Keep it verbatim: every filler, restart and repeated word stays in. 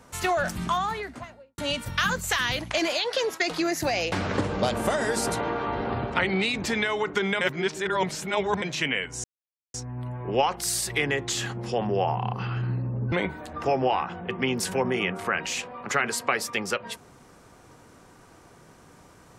Store all your pet waste needs outside in an inconspicuous way. But first, I need to know what the number of Nisserom snow mention is. What's in it pour moi? Me? Pour moi. It means for me in French. I'm trying to spice things up.